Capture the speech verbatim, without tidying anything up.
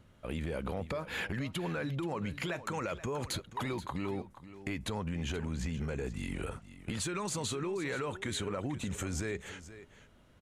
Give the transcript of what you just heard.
Arrivé à grands pas, lui tourna le dos en lui claquant la porte, Clo-Clo étant d'une jalousie maladive. Il se lance en solo et alors que sur la route il faisait